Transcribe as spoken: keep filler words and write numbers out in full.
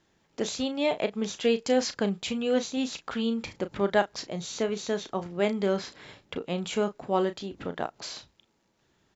The senior administrators continuously screened the products and services of vendors to ensure quality products